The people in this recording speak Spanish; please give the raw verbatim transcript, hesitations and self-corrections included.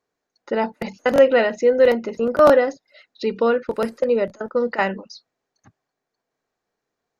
Tras prestar declaración durante cinco horas, Ripoll fue puesto en libertad con cargos.